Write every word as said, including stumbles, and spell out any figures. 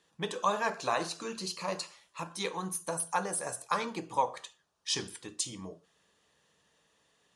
Mit eurer Gleichgültigkeit habt ihr uns das alles erst eingebrockt, schimpfte Timo.